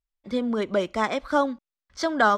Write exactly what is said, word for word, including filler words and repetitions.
thêm mười bảy ca ép không, trong đó